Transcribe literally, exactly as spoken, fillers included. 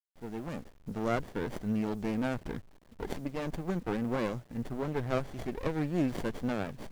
So they went, the lad first and the old dame after, but she began to whimper and wail, and to wonder how she should ever use such knives.